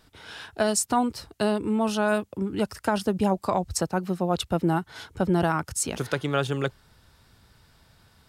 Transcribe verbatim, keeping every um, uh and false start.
Stąd może, jak każde białko obce, tak, wywołać pewne, pewne reakcje. Czy w takim razie mleko